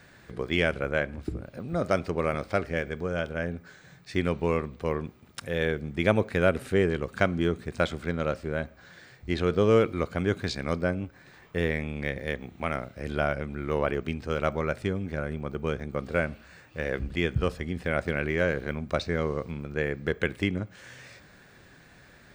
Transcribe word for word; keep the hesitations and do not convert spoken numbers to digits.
Podía tratar, no tanto por la nostalgia que te pueda traer, sino por, por eh, digamos, que dar fe de los cambios que está sufriendo la ciudad y sobre todo los cambios que se notan en, en, bueno, en, la, en lo variopinto de la población, que ahora mismo te puedes encontrar eh, diez, doce, quince nacionalidades en un paseo de vespertino.